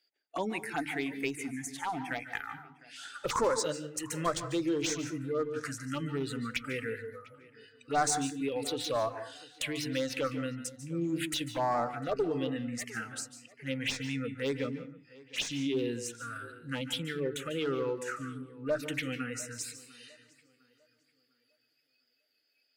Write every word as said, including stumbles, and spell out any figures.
only country facing this challenge right now. Of course, uh, it's a much bigger issue in Europe because the numbers are much greater in Europe. Last week, we also saw Theresa May's government move to bar another woman in these camps. Her name is Shamima Begum. She is a nineteen-year-old, twenty-year-old who left to join ISIS